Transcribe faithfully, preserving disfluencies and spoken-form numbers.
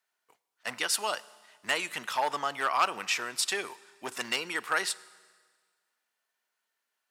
And guess what? Now you can call them on your auto insurance too, with the Name Your Price